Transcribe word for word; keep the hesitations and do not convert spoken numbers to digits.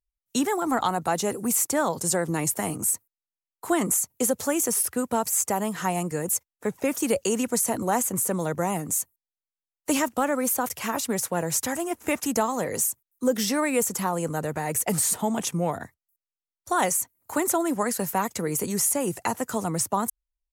Even when we're on a budget, we still deserve nice things. Quince is a place to scoop up stunning high-end goods for fifty to eighty percent less than similar brands. They have buttery soft cashmere sweaters starting at fifty dollars, luxurious Italian leather bags, and so much more. Plus, Quince only works with factories that use safe, ethical, and responsible